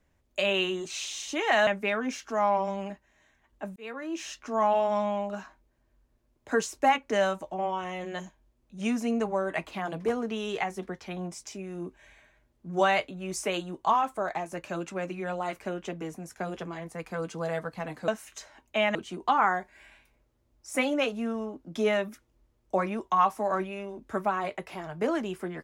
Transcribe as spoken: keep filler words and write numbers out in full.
a shift, a very strong, a very strong perspective on using the word accountability as it pertains to what you say you offer as a coach, whether you're a life coach, a business coach, a mindset coach, whatever kind of coach and what you are, saying that you give or you offer or you provide accountability for your